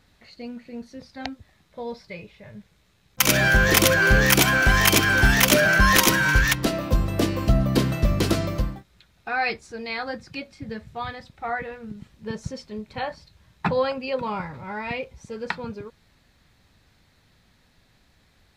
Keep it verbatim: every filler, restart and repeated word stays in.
extinguishing system, pull station. Alright, so now let's get to the funnest part of the system test, pulling the alarm. Alright, so this one's a